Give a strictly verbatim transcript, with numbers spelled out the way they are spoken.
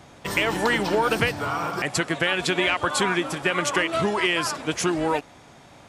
Every word of it, and took advantage of the opportunity to demonstrate who is the true world.